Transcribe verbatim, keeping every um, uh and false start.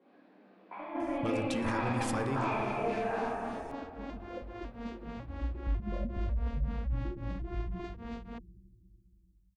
Mother, do you have any fighting?